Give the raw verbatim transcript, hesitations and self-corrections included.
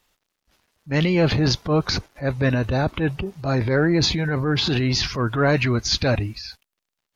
Many of his books have been adapted by various universities for graduate studies.